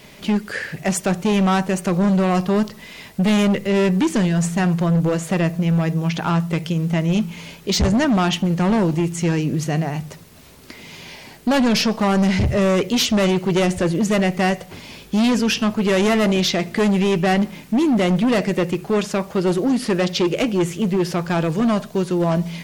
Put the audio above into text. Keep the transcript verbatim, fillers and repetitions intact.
ezt a témát, ezt a gondolatot, de én bizonyos szempontból szeretném majd most áttekinteni, és ez nem más, mint a laodíciai üzenet. Nagyon sokan ismerjük ugye ezt az üzenetet. Jézusnak ugye a Jelenések könyvében minden gyülekezeti korszakhoz, az új szövetség egész időszakára vonatkozóan